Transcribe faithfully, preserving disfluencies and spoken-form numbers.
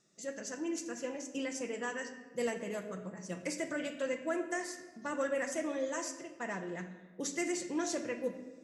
de otras administraciones y las heredadas de la anterior corporación. Este proyecto de cuentas va a volver a ser un lastre para Ávila. Ustedes no se preocupen.